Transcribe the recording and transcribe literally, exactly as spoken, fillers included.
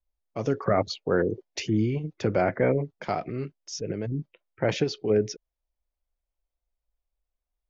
Other crops were tea, tobacco, cotton, cinnamon, precious woods